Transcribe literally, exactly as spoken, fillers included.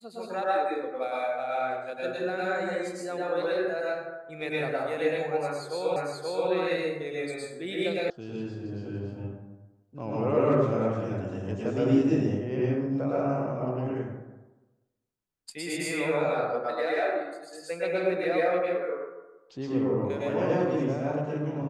son rápidos para echarle y se dan vuelta y me transfieren con asesores que me explican. Sí, sí, sí, sí. No, pero fíjate, que salir de que Sí, sí, sí, no, para pelear, tenga que pelear, pero... Sí, pero voy a utilizar el término